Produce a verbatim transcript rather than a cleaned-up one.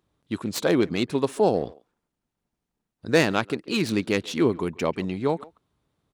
You can stay with me till the fall. And then I can easily get you a good job in New York.